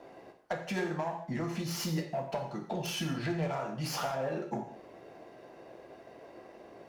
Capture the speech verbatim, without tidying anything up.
Actuellement, il officie en tant que consul général d'Israël au